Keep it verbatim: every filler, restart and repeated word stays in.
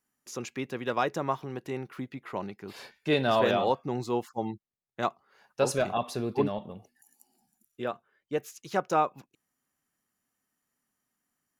dann später wieder weitermachen mit den Creepy Chronicles. Genau, das wäre ja. in Ordnung so vom, ja. Das wäre okay. absolut in Und, Ordnung. Ja, jetzt, ich habe da